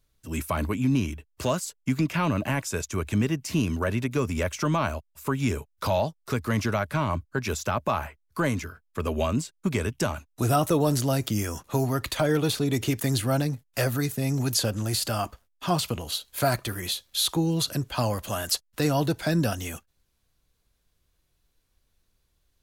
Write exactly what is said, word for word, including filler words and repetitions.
find what you need. Plus, you can count on access to a committed team ready to go the extra mile for you. Call, click Grainger dot com, or just stop by. Grainger, for the ones who get it done. Without the ones like you, who work tirelessly to keep things running, everything would suddenly stop. Hospitals, factories, schools, and power plants, they all depend on you.